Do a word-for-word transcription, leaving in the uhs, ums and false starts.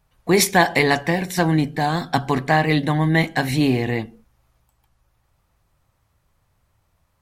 Questa è la terza unità a portare il nome Aviere.